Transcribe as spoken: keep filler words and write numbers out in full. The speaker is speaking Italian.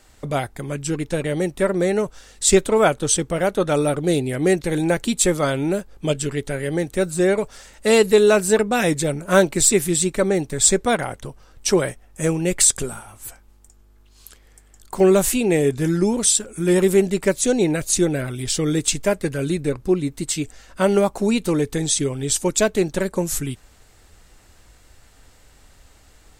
Karabakh, maggioritariamente armeno, si è trovato separato dall'Armenia, mentre il Nakhchivan, maggioritariamente azero, è dell'Azerbaigian, anche se fisicamente separato, cioè è un'exclave. Con la fine dell'U R S S, le rivendicazioni nazionali sollecitate da leader politici hanno acuito le tensioni, sfociate in tre conflitti.